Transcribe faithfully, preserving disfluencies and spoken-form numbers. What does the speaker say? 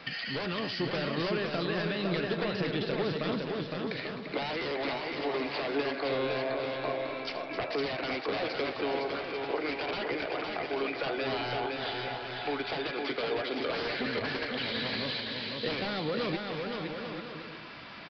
Bueno, Superlore taldea hemen gertuko zaituzteko, ezta? Bai, egun taldeako batu beharramiko dauzko urnintarrak, eta, bueno, burun taldea, burun taldea utziko dugu asuntoa. Eta, bueno,